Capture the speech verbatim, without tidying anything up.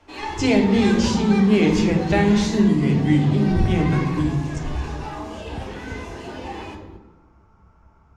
建立企业前瞻视野与应变能力。